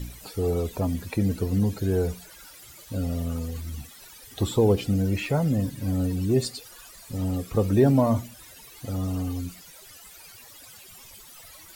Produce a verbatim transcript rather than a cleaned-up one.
там какими-то внутри э, тусовочными вещами, э, есть э, проблема э,